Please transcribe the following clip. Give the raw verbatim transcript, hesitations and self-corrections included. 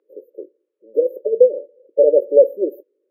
«Господа!» — провозгласил